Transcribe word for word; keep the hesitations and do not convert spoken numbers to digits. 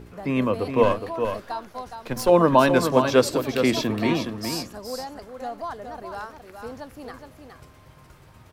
theme of the book. Can someone remind us what justification means?